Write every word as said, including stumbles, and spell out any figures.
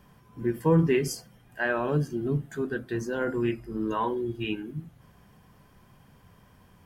Before this, I always looked to the desert with longing.